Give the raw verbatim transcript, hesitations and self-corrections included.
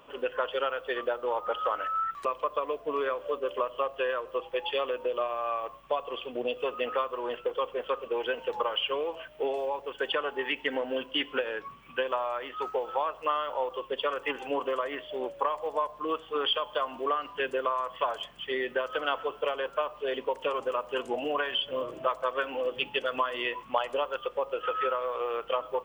descarcerarea celei de-a doua persoane. La fața locului au fost deplasate autospeciale de la patru subunități din cadrul Inspectoratului de Situații de Urgență Brașov, o autospecială de victimă multiple de la I S U Covasna, o autospecială Tilsmur de la I S U Prahova, plus șapte ambulanțe de la Saj. Și de asemenea a fost prealertat elicopterul de la Târgu Mureș, dacă avem victime mai, mai grave să poată să fie transportate